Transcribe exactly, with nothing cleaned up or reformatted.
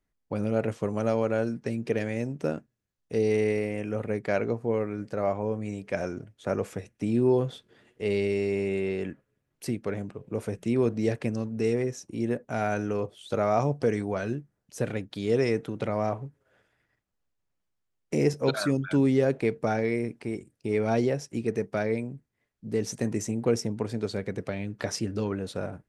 Bueno, la reforma laboral te incrementa eh, los recargos por el trabajo dominical, o sea, los festivos, eh, sí, por ejemplo, los festivos, días que no debes ir a los trabajos, pero igual se requiere de tu trabajo. Es Claro, opción claro. tuya que pague, que, que vayas y que te paguen del setenta y cinco al cien por ciento, o sea, que te paguen casi el doble, o sea.